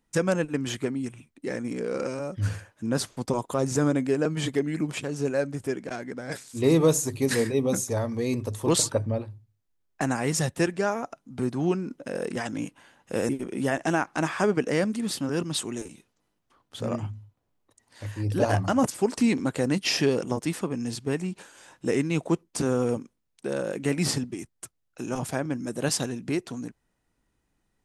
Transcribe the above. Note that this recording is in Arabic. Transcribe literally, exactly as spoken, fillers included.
الزمن اللي مش جميل يعني آه، مم. الناس متوقعة الزمن الجاي، لا مش جميل ومش عايز الأيام دي ترجع يا جدعان. ليه بس كده؟ ليه بس يا عم؟ ايه انت طفولتك بص، كانت مالها؟ أنا عايزها ترجع بدون آه، يعني آه، يعني أنا أنا حابب الأيام دي بس من غير مسؤولية بصراحة. امم. اكيد لا فاهمك. أنا طفولتي ما كانتش لطيفة بالنسبة لي، لأني كنت آه، آه، جليس البيت، اللي هو فاهم، المدرسة للبيت ومن